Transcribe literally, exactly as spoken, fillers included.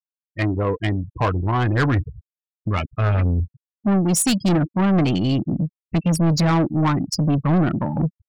and go and party line everything. Right. Um, well, we seek uniformity because we don't want to be vulnerable.